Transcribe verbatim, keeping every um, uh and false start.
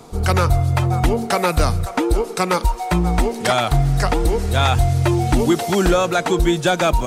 Cana, oh, Canada, oh, Cana, oh, yeah, ca, oh. Yeah. We pull up like Obi Jagaba.